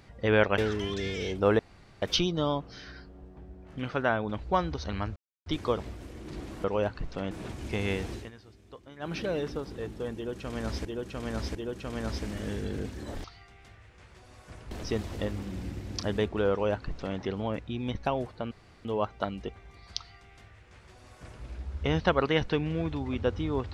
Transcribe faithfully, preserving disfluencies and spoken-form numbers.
Everray doble chino. Me faltan algunos cuantos. El Manticore. Ruedas que estoy que en esos en la mayoría de esos estoy entre el ocho menos el ocho menos el ocho menos en el sí, en, en el vehículo de ruedas que estoy en tier nueve y me está gustando bastante. En esta partida estoy muy dubitativo.